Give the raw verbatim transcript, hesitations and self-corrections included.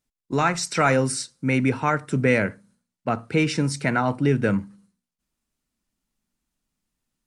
Life's trials may be hard to bear, but patience can outlive them.